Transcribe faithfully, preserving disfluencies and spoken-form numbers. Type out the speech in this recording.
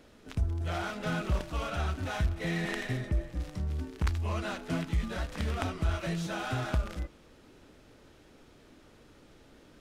Ganga lokola kake pour la candidature à maréchal.